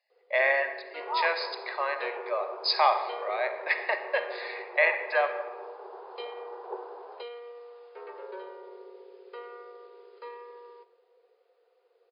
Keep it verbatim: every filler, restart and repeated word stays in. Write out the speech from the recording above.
And it just kind of got tough, right? and um,